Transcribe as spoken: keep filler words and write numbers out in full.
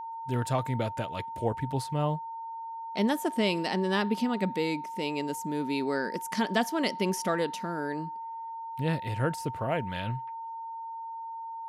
they were talking about that like poor people smell. And that's the thing. And then that became like a big thing in this movie where it's kind of, that's when it things started to turn. Yeah, it hurts the pride, man.